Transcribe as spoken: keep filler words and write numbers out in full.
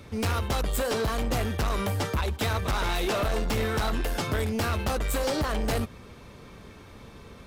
a bottle and then come. I can buy all the rum. Bring a bottle and then